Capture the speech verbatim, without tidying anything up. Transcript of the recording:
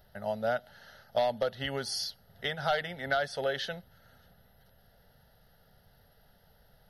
on that. Um, but he was in hiding, in isolation.